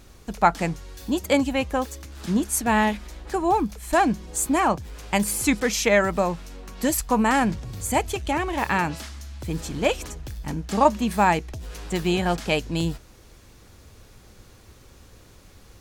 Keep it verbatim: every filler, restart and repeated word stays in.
te pakken. Niet ingewikkeld, niet zwaar, gewoon fun, snel en super shareable. Dus kom aan, zet je camera aan, vind je licht en drop die vibe. De wereld kijkt mee.